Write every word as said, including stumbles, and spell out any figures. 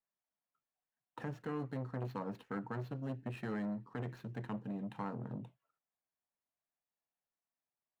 Tesco have been criticized for aggressively pursuing critics of the company in Thailand.